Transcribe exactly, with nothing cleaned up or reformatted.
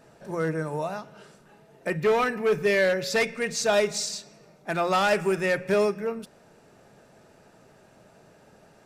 word in a while, adorned with their sacred sites and alive with their pilgrims.